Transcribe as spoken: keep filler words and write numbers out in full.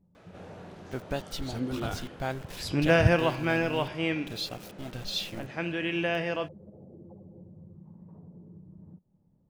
Le bâtiment principal de sa fondation. Alhamdulillah.